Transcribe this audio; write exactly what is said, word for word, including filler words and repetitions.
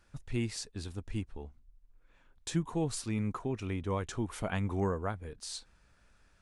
Peace is of the people. Too coarsely and cordially do I talk for Angora rabbits.